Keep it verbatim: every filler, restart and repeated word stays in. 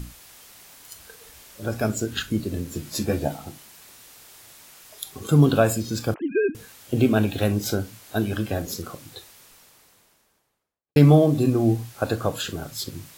Das Ganze spielt in den siebziger Jahren. fünfunddreißigstes Kapitel, in dem eine Grenze an ihre Grenzen kommt. Raymond Dennoux hatte Kopfschmerzen.